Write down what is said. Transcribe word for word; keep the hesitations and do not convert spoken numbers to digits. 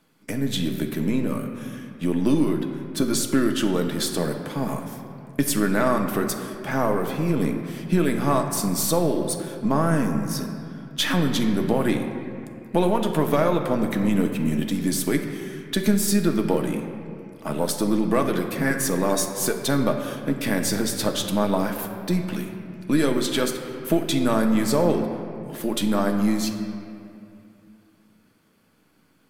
energy of the Camino, you're lured to the spiritual and historic path. It's renowned for its power of healing, healing hearts and souls, minds, and challenging the body. Well, I want to prevail upon the Camino community this week to consider the body. I lost a little brother to cancer last September, and cancer has touched my life deeply. Leo was just forty-nine years old, or forty-nine years